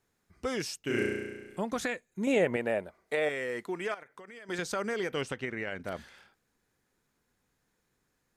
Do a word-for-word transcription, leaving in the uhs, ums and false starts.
Pystyy. Onko se Nieminen? Ei, kun Jarkko Niemisessä on neljätoista kirjainta.